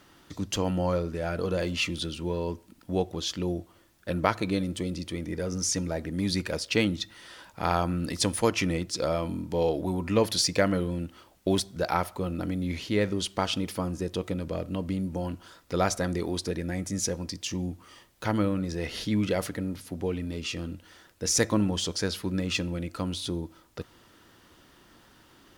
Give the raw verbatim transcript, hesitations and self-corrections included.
turmoil. They had other issues as well. Work was slow. And back again in twenty twenty, it doesn't seem like the music has changed. Um, it's unfortunate, um, but we would love to see Cameroon host the AFCON. I mean, you hear those passionate fans, they're talking about not being born the last time they hosted in nineteen seventy-two. Cameroon is a huge African footballing nation, the second most successful nation when it comes to the